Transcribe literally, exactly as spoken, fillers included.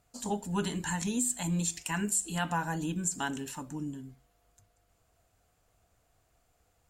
Ausdruck wurde in Paris ein nicht ganz ehrbarer Lebenswandel verbunden.